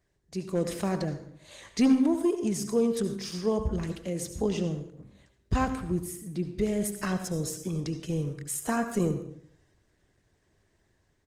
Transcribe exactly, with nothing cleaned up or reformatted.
The Godfather. The movie is going to drop like explosion, packed with the best actors in the game, starting